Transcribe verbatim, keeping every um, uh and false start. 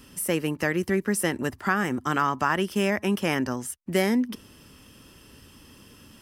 saving thirty-three percent with Prime on all body care and candles. Then